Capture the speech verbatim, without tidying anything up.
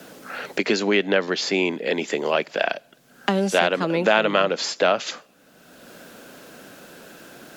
because we had never seen anything like that. I that am- that from. amount of stuff.